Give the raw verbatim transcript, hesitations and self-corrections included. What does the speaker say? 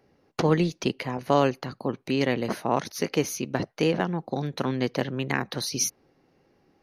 Politica volta a colpire le forze che si battevano contro un determinato sistema.